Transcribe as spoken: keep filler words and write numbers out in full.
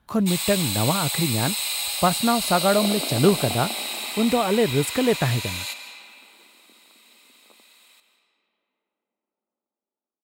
ᱠᱷᱚᱱ ᱢᱤᱫᱴᱟᱝ ᱱᱟᱶᱟ ᱟᱹᱠᱷᱨᱤᱧᱟᱱ ᱯᱟᱥᱱᱟᱣ ᱥᱟᱜᱟᱲᱚᱢ ᱞᱮ ᱪᱟᱹᱞᱩ ᱟᱠᱟᱫᱟ ᱩᱱᱫᱚ ᱟᱞᱮ ᱨᱟᱹᱥᱠᱟᱹ ᱞᱮ ᱛᱟᱦᱮᱸ ᱠᱟᱱᱟ ᱾